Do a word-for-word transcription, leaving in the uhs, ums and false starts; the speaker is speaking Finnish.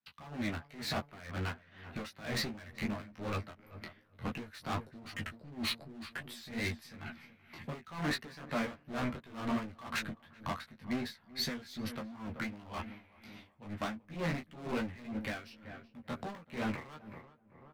Kauniina kesäpäivänä, josta esimerkki noin vuodelta tuhatyhdeksänsataakuusikymmentäkuusi kuusikymmentäseitsemän. Oli kaunis kesäpäivä, lämpötila noin kaksikymmentä kaksikymmentäviisi celsiusta maan pinnalla. Oli vain pieni tuulen henkäys, mutta korkean ra-